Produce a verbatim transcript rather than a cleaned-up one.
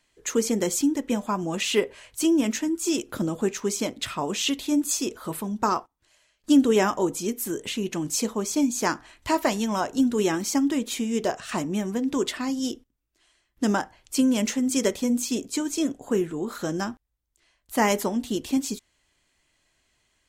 出现的新的变化模式，今年春季可能会出现潮湿天气和风暴。印度洋偶极子是一种气候现象，它反映了印度洋相对区域的海面温度差异。那么今年春季的天气究竟会如何呢？在总体天气